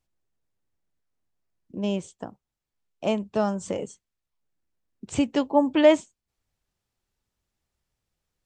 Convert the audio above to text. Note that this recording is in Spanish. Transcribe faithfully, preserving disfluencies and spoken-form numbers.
Listo. Entonces, si tú cumples